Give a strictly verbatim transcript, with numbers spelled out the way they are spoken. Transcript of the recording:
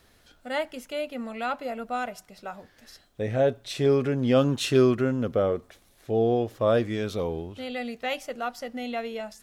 Rääkis keegi mulle abielupaarist, kes lahutas. They had children, young children, about four, five years old. Neil olid väiksed lapsed nelja-viie aastased.